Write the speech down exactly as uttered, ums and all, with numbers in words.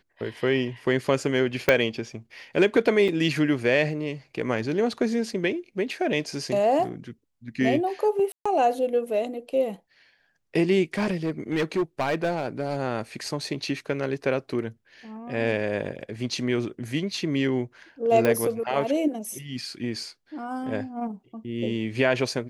Foi, foi, foi uma infância meio diferente, assim. Eu lembro que eu também li Júlio Verne, que mais? Eu li umas coisinhas, assim, bem, bem diferentes, assim, É? do, do, do Nem que... nunca ouvi falar, Júlio Verne, o quê? Ele, cara, ele é meio que o pai da, da ficção científica na literatura. Ah, É, vinte mil, vinte mil Léguas léguas náuticas. submarinas? Isso, isso. É. Ah, ok. E Viagem ao Centro